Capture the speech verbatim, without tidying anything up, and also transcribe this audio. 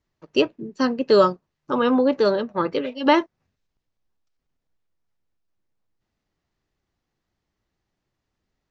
tiếp sang cái tường, xong rồi em mua cái tường em hỏi tiếp đến cái bếp.